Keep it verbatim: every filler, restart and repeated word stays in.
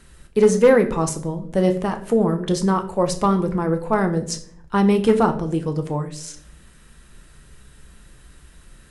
It is very possible that if that form does not correspond with my requirements, I may give up a legal divorce.